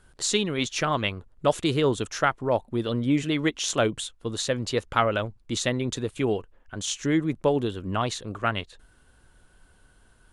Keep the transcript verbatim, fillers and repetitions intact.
The scenery is charming, lofty hills of trap rock with unusually rich slopes for the seventieth parallel, descending to the fjord, and strewed with boulders of gneiss and granite.